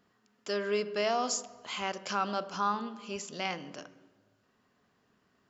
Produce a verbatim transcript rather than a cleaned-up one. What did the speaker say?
The rebels had come upon his land.